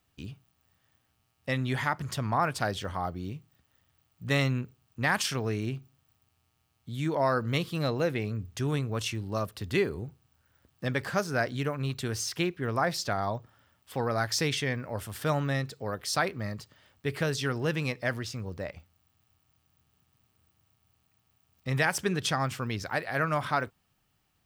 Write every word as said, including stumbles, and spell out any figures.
and you happen to monetize your hobby, then naturally you are making a living doing what you love to do. And because of that, you don't need to escape your lifestyle for relaxation or fulfillment or excitement because you're living it every single day. And that's been the challenge for me. Is I, I don't know how to